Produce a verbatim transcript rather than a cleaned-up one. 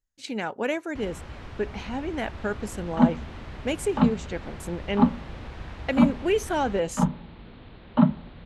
reaching out, whatever it is, but having that purpose in life makes a huge difference, and and, I mean, we saw this